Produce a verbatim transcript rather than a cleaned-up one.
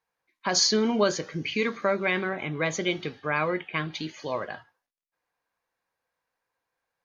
Hassoun was a computer programmer and resident of Broward County, Florida.